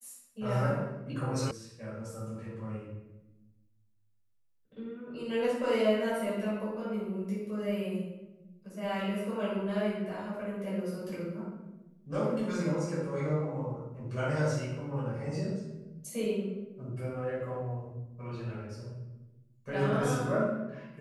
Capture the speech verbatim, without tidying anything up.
Ya. Ajá, y como eso, pues, quedarnos tanto tiempo ahí. Mm, y no les podían hacer tampoco ningún tipo de, o sea, darles como alguna ventaja frente a los otros, ¿no? No, porque pues digamos que todo iba como en planes así como en agencias, Sí. entonces no había cómo solucionar eso. Pero pues Ah, igual.